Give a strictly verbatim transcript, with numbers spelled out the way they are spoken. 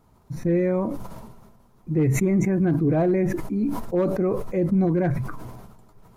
Museo de Ciencias Naturales y otro etnográfico.